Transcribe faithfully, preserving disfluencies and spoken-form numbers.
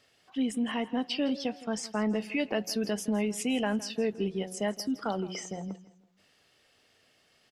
Abwesenheit natürlicher Fressfeinde führt dazu, dass Neuseelands Vögel hier sehr zutraulich sind.